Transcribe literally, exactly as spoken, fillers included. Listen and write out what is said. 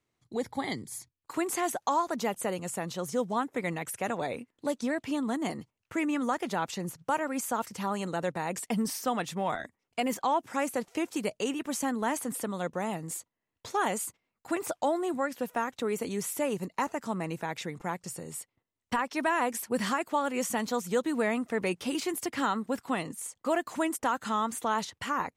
with Quince. Quince has all the jet-setting essentials you'll want for your next getaway, like European linen, premium luggage options, buttery soft Italian leather bags, and so much more. And is all priced at fifty to eighty percent less than similar brands. Plus, Quince only works with factories that use safe and ethical manufacturing practices. Pack your bags with high-quality essentials you'll be wearing for vacations to come with Quince. Go to quince.com slash pack